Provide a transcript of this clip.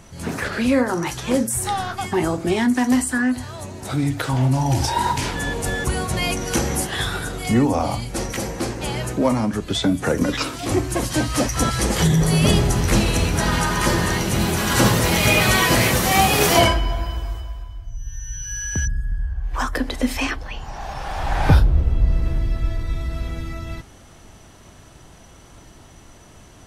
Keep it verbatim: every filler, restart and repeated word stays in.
My career, my kids, my old man by my side. Who are you calling old? You are one hundred percent pregnant. Welcome to the family.